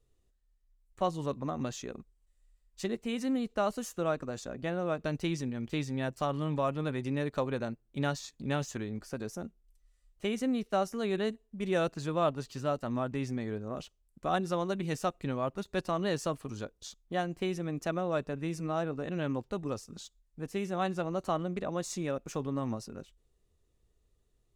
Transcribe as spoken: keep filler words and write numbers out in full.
Fazla uzatmadan başlayalım. Şimdi teizmin iddiası şudur arkadaşlar. Genel olarak ben teizm diyorum. Teizm yani Tanrı'nın varlığını ve dinleri kabul eden inanç, inanç söyleyeyim kısacası. Teizmin iddiasına göre bir yaratıcı vardır ki zaten var, deizme göre de var. Ve aynı zamanda bir hesap günü vardır ve Tanrı hesap soracaktır. Yani teizmin temel olarak da deizmle ayrıldığı en önemli nokta burasıdır. Ve teizm aynı zamanda Tanrı'nın bir amaç için yaratmış olduğundan bahseder.